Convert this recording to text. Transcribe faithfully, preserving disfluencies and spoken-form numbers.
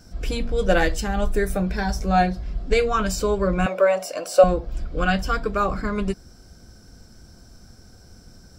people that I channel through from past lives, they want a soul remembrance. And so when I talk about Herman